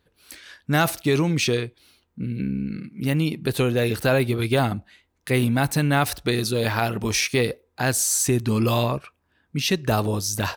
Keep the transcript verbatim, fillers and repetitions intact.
نفت گرون میشه، یعنی به طور دقیق تر اگه بگم قیمت نفت به ازای هر بشکه از سه دلار میشه دوازده